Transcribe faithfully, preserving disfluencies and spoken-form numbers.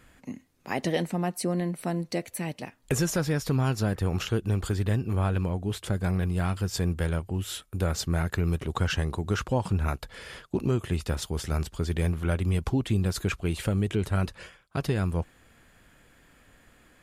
Weitere Informationen von Dirk Zeitler. Es ist das erste Mal seit der umstrittenen Präsidentenwahl im August vergangenen Jahres in Belarus, dass Merkel mit Lukaschenko gesprochen hat. Gut möglich, dass Russlands Präsident Wladimir Putin das Gespräch vermittelt hat, hatte er am Wochenende